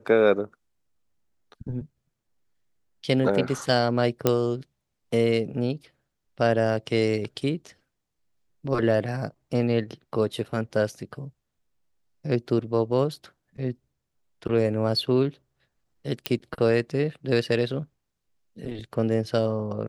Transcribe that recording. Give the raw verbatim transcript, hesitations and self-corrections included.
Cagaron. ¿Quién A ver, utiliza a Michael eh, Nick para que Kit volara en el coche fantástico? El Turbo Boost, el trueno azul, el kit cohete, debe ser eso, el condensador